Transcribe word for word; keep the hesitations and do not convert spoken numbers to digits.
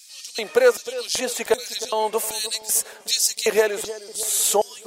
Empresa logística do disse que realizou sonho